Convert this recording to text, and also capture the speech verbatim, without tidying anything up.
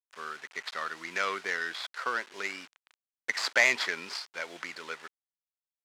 for the Kickstarter. We know there's currently expansions that will be delivered